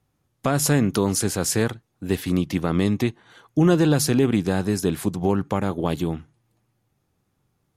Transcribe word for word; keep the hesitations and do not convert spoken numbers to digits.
Pasa entonces a ser, definitivamente, una de las celebridades del fútbol paraguayo.